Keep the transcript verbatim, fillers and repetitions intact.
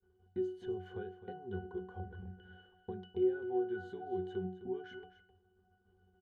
ist zur Vollendung gekommen und er wurde so zum Ursprung